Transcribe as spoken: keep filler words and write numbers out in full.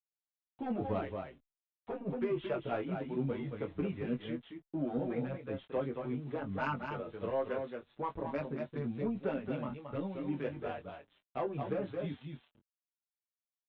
Como vai? Como um peixe atraído por uma isca brilhante, o homem nessa história foi enganado pelas drogas com a promessa de ter muita animação e liberdade. Ao invés disso,